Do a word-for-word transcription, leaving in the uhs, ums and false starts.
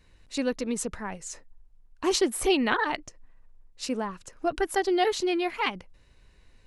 She looked at me surprised. I should say not. She laughed. What put such a notion in your head?